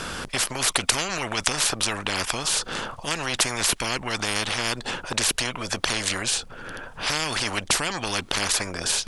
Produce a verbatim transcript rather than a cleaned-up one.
If Mousqueton were with us, observed Athos, on reaching the spot where they had had a dispute with the paviers, how he would tremble at passing this